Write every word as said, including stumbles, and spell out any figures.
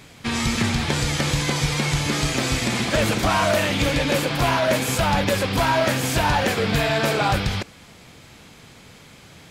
There's a power in a union, there's a power inside, there's a power inside every man alive.